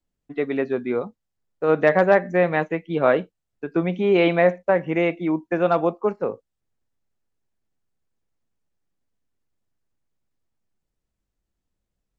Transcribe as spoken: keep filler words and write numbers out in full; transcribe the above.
টেবিলে যদিও। তো দেখা যাক যে ম্যাচে কি হয়। তো তুমি কি এই ম্যাচটা ঘিরে কি উত্তেজনা বোধ করছো?